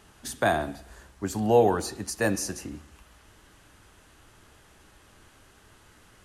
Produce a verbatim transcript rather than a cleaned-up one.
expand, which lowers its density.